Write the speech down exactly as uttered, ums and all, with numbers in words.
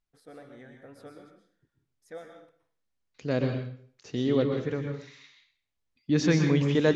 personas y ellos están solos, se van. Claro. Sí, igual prefiero. Yo soy muy fiel a